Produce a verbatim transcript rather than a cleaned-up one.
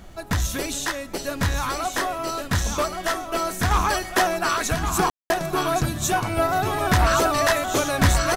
في الشدة ما يعرفها بطلت صاحب عشان صاحبكم هنتشرف عليك ولا مش